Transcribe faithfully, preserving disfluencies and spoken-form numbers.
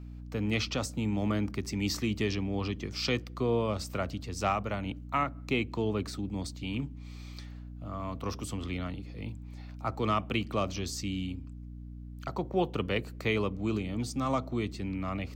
ten nešťastný moment, keď si myslíte, že môžete všetko a stratíte zábrany akejkoľvek súdnosti. Uh, trošku som zlý na nich, hej. Ako napríklad, že si ako quarterback Caleb Williams nalakujete na nechty